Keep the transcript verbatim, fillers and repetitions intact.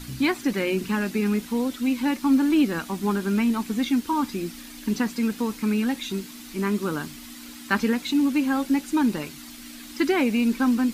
Yesterday in Caribbean Report, we heard from the leader of one of the main opposition parties contesting the forthcoming election in Anguilla. That election will be held next Monday. Today, the incumbent